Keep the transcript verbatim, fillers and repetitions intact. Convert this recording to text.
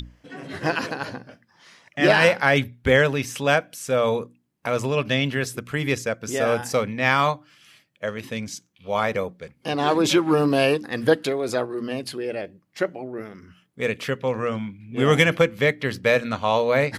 And yeah. I, I barely slept, so I was a little dangerous the previous episode. Yeah. So now everything's wide open. And I was your roommate, and Victor was our roommate, so we had a triple room. We had a triple room. Yeah. We were going to put Victor's bed in the hallway,